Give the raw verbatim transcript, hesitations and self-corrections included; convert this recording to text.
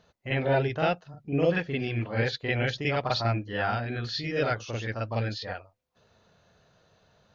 En realitat, no definim res que no estiga passant ja en el si de la societat valenciana.